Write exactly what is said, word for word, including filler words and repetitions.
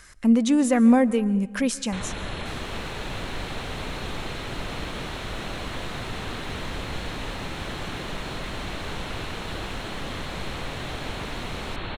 And the Jews are murdering the Christians.